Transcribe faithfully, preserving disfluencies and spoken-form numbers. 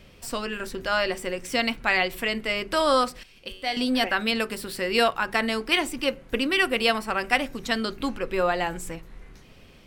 sobre el resultado de las elecciones para el Frente de Todos. Está en línea también lo que sucedió acá en Neuquén, así que primero queríamos arrancar escuchando tu propio balance.